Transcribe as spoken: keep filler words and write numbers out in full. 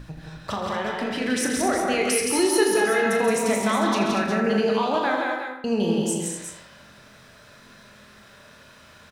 Colorado Computer Support, the exclusive Veterans Voice technology partner meeting all of our needs.